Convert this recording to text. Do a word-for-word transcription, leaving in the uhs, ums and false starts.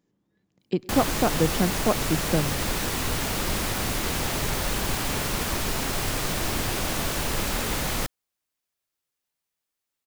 It clogs up the transport system.